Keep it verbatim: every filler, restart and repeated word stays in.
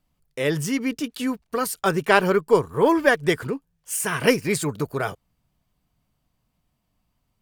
LGBTQ plus अधिकारहरूको rollback देख्नु साह्रै रिस उठ्दो कुरा हो।